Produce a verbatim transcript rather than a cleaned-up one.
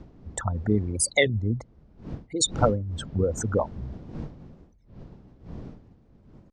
Tiberius ended, his poems were forgotten.